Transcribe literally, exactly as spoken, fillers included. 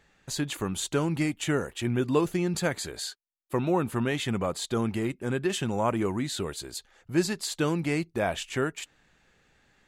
Message from Stonegate Church in Midlothian, Texas. For more information about Stonegate and additional audio resources, visit stonegate dash church.